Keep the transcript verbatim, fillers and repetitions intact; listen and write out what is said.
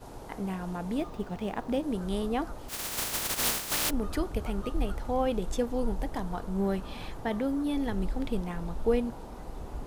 Bạn nào mà biết thì có thể update mình nghe nhé. Một chút cái thành tích này thôi để chia vui cùng tất cả mọi người. Và đương nhiên là mình không thể nào mà quên